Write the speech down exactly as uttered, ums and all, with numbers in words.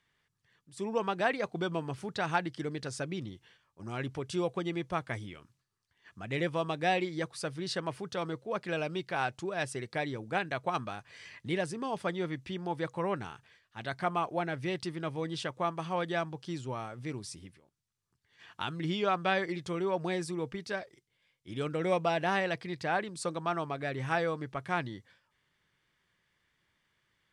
Msururu wa magari ya kubeba mafuta hadi kilomita sabini unaripotiwa kwenye mipaka hiyo. Madereva wa magari ya kusafirisha mafuta wamekuwa wakilalamika hatua ya serikali ya Uganda kwamba ni lazima wafanyiwe vipimo vya corona hata kama wana vyeti vinavyoonyesha kwamba hawajaambukizwa virusi hivyo. Amri hiyo ambayo ilitolewa mwezi uliopita iliondolewa baadaye, lakini tayari msongamano wa magari hayo mipakani